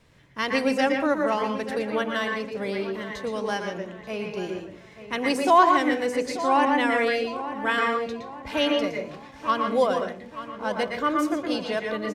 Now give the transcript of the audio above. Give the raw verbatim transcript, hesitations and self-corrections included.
And he was emperor of Rome between one ninety-three and two eleven A D. And we saw him in this extraordinary round painting on wood uh, that comes from Egypt and is